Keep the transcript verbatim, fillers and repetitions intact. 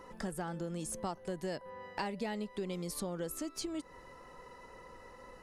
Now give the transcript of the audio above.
kazandığını ispatladı. Ergenlik dönemi sonrası tüm